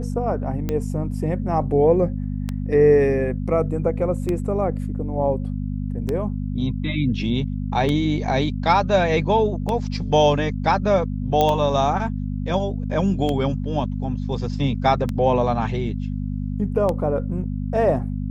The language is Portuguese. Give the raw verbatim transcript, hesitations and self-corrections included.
só arremessando sempre na bola é, para dentro daquela cesta lá que fica no alto, entendeu? Entendi. Aí, aí cada é igual, igual futebol, né? Cada bola lá é um, é um gol, é um ponto, como se fosse assim, cada bola lá na rede. Então, cara, é